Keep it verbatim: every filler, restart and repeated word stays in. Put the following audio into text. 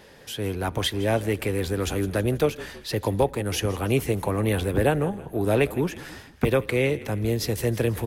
La posibilidad de que desde los ayuntamientos se convoquen o se organicen colonias de verano, udalekus, pero que también se centren